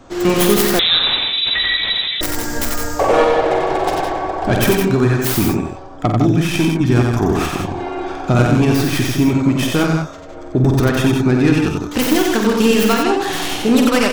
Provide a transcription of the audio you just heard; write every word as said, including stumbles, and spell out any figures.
О чем говорят сны? О будущем или о прошлом? О неосуществимых мечтах? Об утраченных надеждах? Приснилось, как будто я ей звоню, и мне говорят: